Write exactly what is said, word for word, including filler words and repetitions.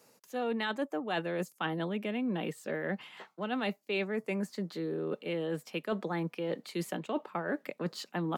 So now that the weather is finally getting nicer, one of my favorite things to do is take a blanket to Central Park, which I'm